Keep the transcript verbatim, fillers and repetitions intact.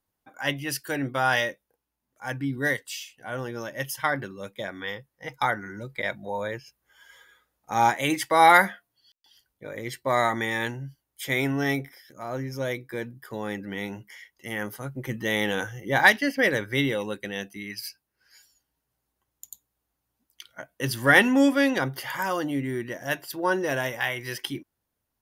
I just couldn't buy it. I'd be rich. I don't even like. It's hard to look at, man. It's hard to look at, boys. Uh, H-bar. Yo, H-bar, man. Chainlink. All these, like, good coins, man. Damn, fucking Kadena. Yeah, I just made a video looking at these. Is Ren moving? I'm telling you, dude. That's one that I, I just keep